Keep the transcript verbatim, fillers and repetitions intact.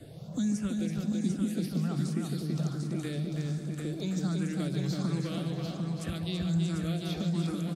은사들을 있었음을 알 수 있었습니다. 근데 그 은사들을 가지고 서로가 자기 은사가 최고다